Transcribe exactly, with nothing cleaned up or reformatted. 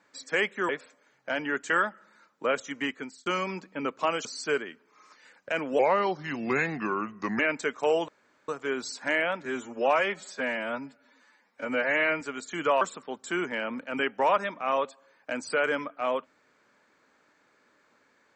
Take your wife and your children, lest you be consumed in the punished city. And while he lingered, the man took hold of his hand, his wife's hand, and the hands of his two daughters, merciful to him, and they brought him out and set him out